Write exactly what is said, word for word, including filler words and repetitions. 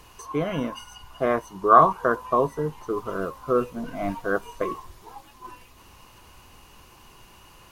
Experience has brought her closer to her husband and her faith.